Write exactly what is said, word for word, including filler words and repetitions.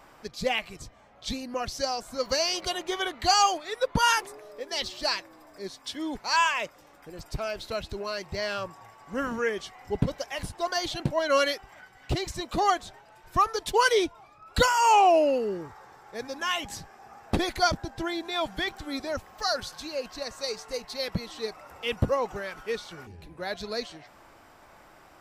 The Jackets, Jean-Marcel Sylvain gonna give it a go in the box, and that shot is too high. And as time starts to wind down, River Ridge will put the exclamation point on it. Kingston Courts from the twenty, go! And the Knights pick up the three nil victory, their first G H S A state championship in program history. Congratulations.